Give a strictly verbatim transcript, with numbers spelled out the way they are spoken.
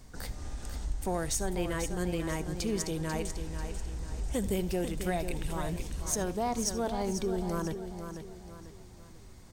for Sunday night, Monday night, and Tuesday night, and then go to Dragon Con. So that is what I am doing on a